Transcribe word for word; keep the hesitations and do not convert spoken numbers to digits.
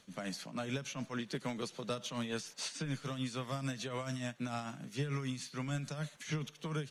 Państwo, najlepszą polityką gospodarczą jest zsynchronizowane działanie na wielu instrumentach, wśród których